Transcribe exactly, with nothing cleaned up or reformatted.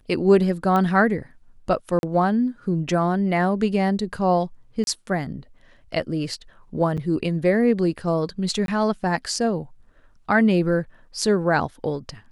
It would have gone harder, but for one whom John now began to call his friend, at least one who invariably called Mister Halifax so, our neighbour Sir Ralph Oldtown.